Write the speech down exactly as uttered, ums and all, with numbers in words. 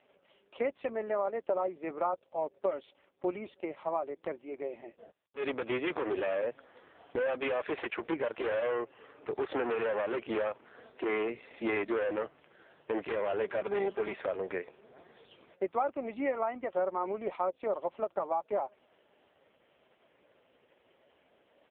खेत से मिलने वाले तलाई जेवरात और पर्स पुलिस के हवाले कर दिए गए हैं। मेरी भतीजी को मिला है, मैं अभी ऑफिस से छुट्टी करके आया हूँ, तो उसने मेरे हवाले किया कि ये जो है ना इनके हवाले कर दें पुलिस वालों के। इतवार को निजी एयरलाइन के गैर मामूली हादसे और गफलत का वाकया